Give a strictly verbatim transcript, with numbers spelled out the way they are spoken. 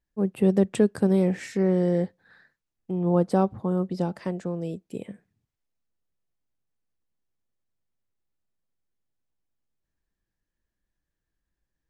我觉得这可能也是，嗯，我交朋友比较看重的一点。